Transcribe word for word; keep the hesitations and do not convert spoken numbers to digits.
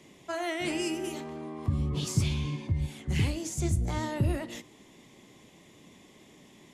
He said, hey sister.